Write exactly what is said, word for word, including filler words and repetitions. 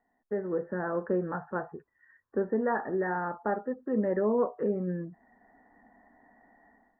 deshuesada, ok, más fácil. Entonces la, la partes primero en,